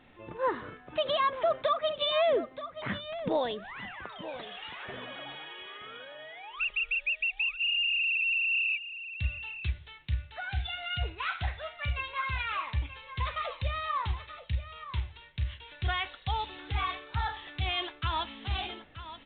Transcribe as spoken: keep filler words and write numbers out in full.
Diggy, I'm not talking to you! Ah, boys. Boys.